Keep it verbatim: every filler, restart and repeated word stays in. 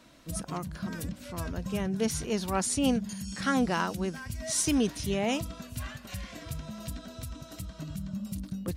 are coming from. Again, this is Racine Kanga with Cimetière, which